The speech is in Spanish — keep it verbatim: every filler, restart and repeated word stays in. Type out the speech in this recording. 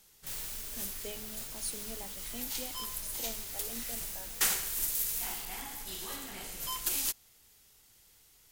Antemio asumió la regencia y mostró un talento notable.